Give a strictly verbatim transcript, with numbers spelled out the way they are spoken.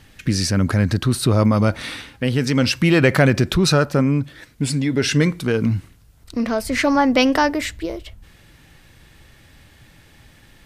spießig sein, um keine Tattoos zu haben. Aber wenn ich jetzt jemanden spiele, der keine Tattoos hat, dann müssen die überschminkt werden. Und hast du schon mal einen Banker gespielt?